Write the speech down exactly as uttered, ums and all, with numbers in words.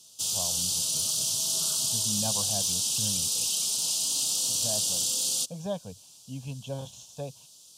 problems with this because you never had to experience it. Exactly. Exactly. You can just say,